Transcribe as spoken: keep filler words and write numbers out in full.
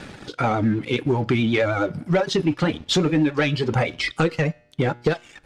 um, it will be uh, relatively clean, sort of in the range of the page. Okay. Yeah. Yeah.